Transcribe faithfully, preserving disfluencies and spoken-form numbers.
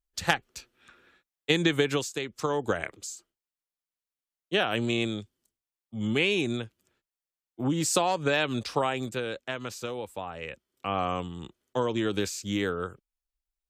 protect individual state programs. Yeah, I mean, Maine, we saw them trying to M S O-ify it um, earlier this year.